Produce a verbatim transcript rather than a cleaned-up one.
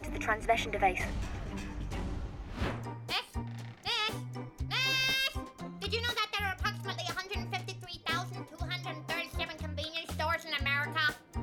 the transmission device. Ness? Ness? Ness? Did you know that there are approximately one hundred fifty-three thousand two hundred thirty-seven convenience stores in America?